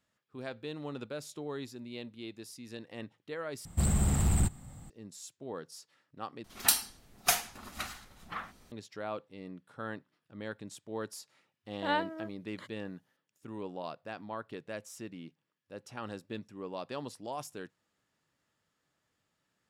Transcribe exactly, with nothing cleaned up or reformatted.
who have been one of the best stories in the N B A this season, and dare I say, in sports, not made the longest drought in current American sports. And, I mean, they've been through a lot. That market, that city, that town has been through a lot. They almost lost their